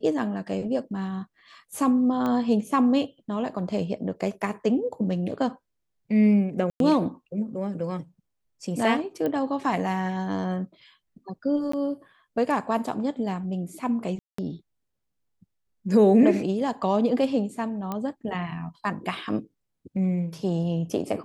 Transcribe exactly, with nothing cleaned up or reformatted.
nghĩ rằng là cái việc mà xăm uh, hình xăm ấy nó lại còn thể hiện được cái cá tính của mình nữa cơ. Ừ, đồng đúng ý. Không? Đúng, đúng rồi, đúng rồi. Chính xác. Đấy, chứ đâu có phải là, là cứ với cả quan trọng nhất là mình xăm cái gì. Đúng. Đồng ý là có những cái hình xăm nó rất là phản cảm. Ừ. Thì chị sẽ